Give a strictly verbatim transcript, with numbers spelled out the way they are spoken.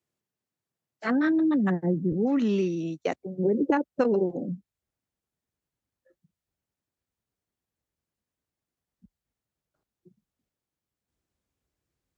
Ah, Yuli, ya tengo el dato.